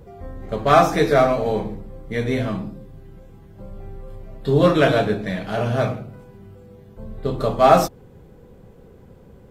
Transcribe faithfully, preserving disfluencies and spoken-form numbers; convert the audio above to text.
कपास के चारों ओर यदि हम तुअर लगा देते हैं, अरहर, तो कपास